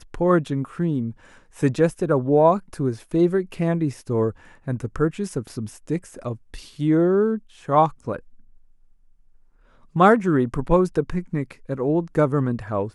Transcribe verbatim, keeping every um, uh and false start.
porridge and cream, suggested a walk to his favorite candy store and the purchase of some sticks of pure chocolate. Marjorie proposed a picnic at Old Government House,